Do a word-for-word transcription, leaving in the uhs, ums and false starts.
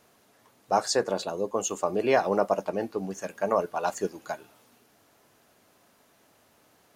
Bach se trasladó con su familia a un apartamento muy cercano al palacio ducal.